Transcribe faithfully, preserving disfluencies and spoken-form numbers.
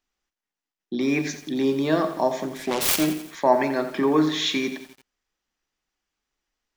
Leaves linear, often floppy, forming a closed sheath.